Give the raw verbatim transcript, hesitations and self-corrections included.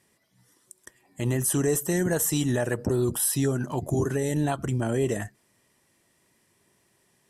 En el sureste de Brasil la reproducción ocurre en la primavera.